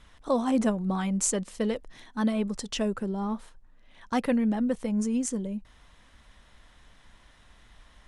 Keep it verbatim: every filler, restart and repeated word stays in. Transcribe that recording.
"Oh, I don't mind," said Philip, unable to choke a laugh. "I can remember things easily."